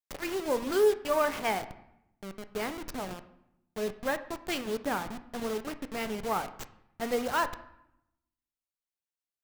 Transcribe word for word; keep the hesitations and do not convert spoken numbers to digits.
or you will lose your head. And he began to tell him what a dreadful thing he had done, and what a wicked man he was, and that he ought